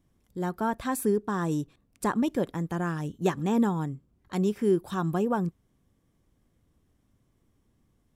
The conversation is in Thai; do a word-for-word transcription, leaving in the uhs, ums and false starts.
แล้วก็ถ้าซื้อไปจะไม่เกิดอันตรายอย่างแน่นอนอันนี้คือความไว้วาง